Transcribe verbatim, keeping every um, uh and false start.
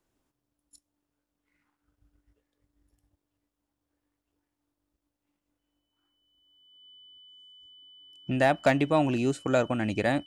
இந்த ஆப் கண்டிப்பாக உங்களுக்கு யூஸ்ஃபுல்லாக இருக்கும்னு நினைக்கிறேன்.